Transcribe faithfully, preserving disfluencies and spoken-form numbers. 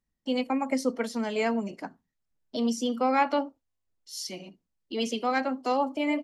Tiene como que su personalidad única. Y mis cinco gatos, sí. Y mis cinco gatos todos tienen